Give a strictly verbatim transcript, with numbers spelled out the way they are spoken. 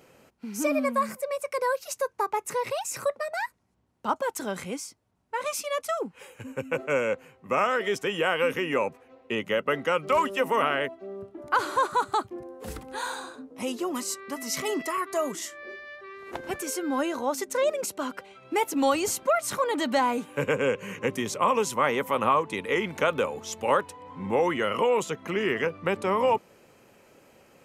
Zullen we wachten met de cadeautjes tot papa terug is? Goed, mama? Papa terug is? Waar is hij naartoe? Waar is de jarige Job? Ik heb een cadeautje voor haar. Hé hey, jongens, dat is geen taartdoos. Het is een mooie roze trainingspak met mooie sportschoenen erbij. Het is alles waar je van houdt in één cadeau. Sport, mooie roze kleren met erop